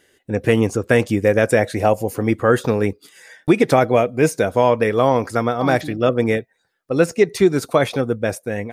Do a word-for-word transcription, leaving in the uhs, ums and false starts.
an opinion. So thank you. That that's actually helpful for me personally. We could talk about this stuff all day long because I'm I'm actually loving it. But let's get to this question of the best thing.